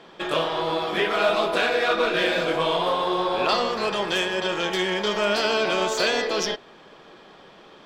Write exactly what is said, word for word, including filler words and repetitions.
Vive la bouteille à belé de vent. La mode en est devenue nouvelle, c'est un